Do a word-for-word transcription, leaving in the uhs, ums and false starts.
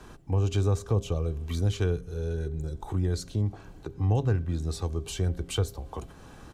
Może Cię zaskoczy, ale w biznesie kurierskim model biznesowy przyjęty przez tą